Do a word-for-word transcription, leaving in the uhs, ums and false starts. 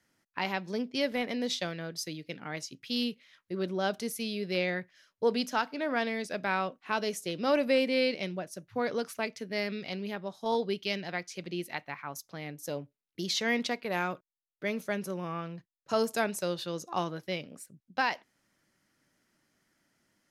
I have linked the event in the show notes so you can R S V P. We would love to see you there. We'll be talking to runners about how they stay motivated and what support looks like to them. And we have a whole weekend of activities at the house planned. So be sure and check it out. Bring friends along, post on socials, all the things. But